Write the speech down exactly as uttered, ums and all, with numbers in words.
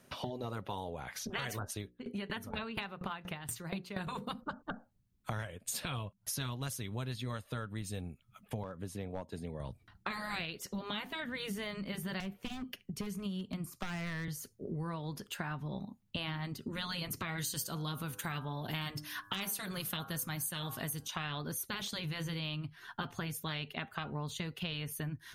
whole nother ball of wax. That's, all right, Leslie. Yeah, that's why we have a podcast, right, Joe? All right. So, so Leslie, what is your third reason for visiting Walt Disney World? All right. Well, my third reason is that I think Disney inspires world travel and really inspires just a love of travel. And I certainly felt this myself as a child, especially visiting a place like Epcot World Showcase and